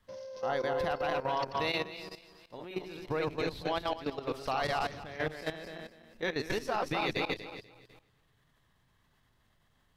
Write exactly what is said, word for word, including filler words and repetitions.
Alright, we have tapped that wrong thing. Let me just break this one, help you a little side-eye comparison. Here it is, this is how big it is.